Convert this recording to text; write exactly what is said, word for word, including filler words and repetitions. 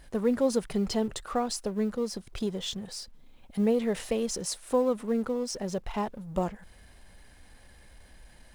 The wrinkles of contempt crossed the wrinkles of peevishness, and made her face as full of wrinkles as a pat of butter.